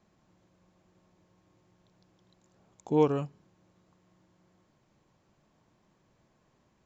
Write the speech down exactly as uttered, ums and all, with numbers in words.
кора